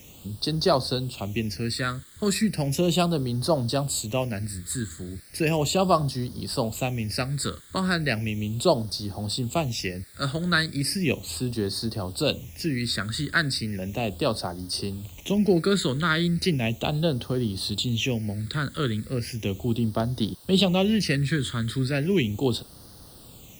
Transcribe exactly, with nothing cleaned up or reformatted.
尖叫声传遍车厢，后续同车厢的民众将持刀男子制服，最后消防局移送三名伤者，包含两名民众及洪姓犯嫌，而洪男疑似有思觉失调症，至于详细案情仍待调查厘清。中国歌手那英近来担任推理实境秀《萌探二零二四》的固定班底，没想到日前却传出在录影过程